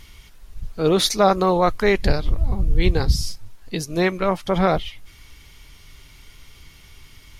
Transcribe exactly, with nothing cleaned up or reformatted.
Ruslanova crater on Venus is named after her.